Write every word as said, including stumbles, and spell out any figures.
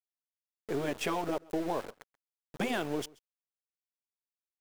who had showed up for work. Ben was